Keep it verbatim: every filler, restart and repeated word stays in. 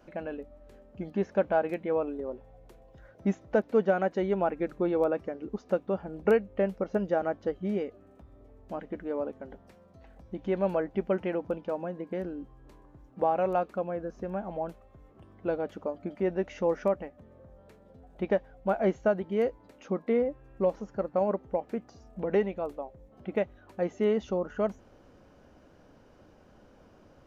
Second है क्योंकि इसका टारगेट ये वाला लेवल है, इस तक तो जाना चाहिए मार्केट को ये वाला कैंडल, उस तक तो हंड्रेड टेन परसेंट जाना चाहिए मार्केट को ये वाला कैंडल। देखिए मैं मल्टीपल ट्रेड ओपन किया हूँ, मैं देखिए बारह लाख का मैं इधर से मैं अमाउंट लगा चुका हूँ क्योंकि ये देख शॉर्ट शॉट है, ठीक है। मैं ऐसा देखिए छोटे लॉसेस करता हूँ और प्रॉफिट्स बड़े निकालता हूँ, ठीक है। ऐसे शॉर्ट शॉट्स